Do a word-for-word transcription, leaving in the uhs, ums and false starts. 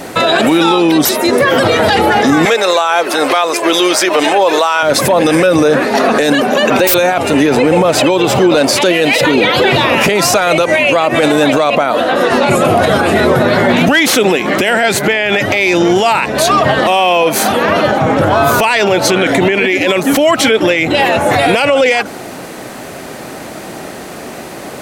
we lose many lives. In violence, we lose even more lives fundamentally in daily absenteeism. We must go to school and stay in school. Can't sign up, drop in, and then drop out. Recently, there has been a lot of violence in the community, and unfortunately, not only at